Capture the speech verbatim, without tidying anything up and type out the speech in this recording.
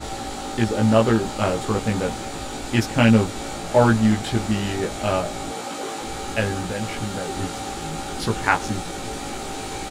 is another uh, sort of thing that is kind of argued to be uh, an invention that is surpassing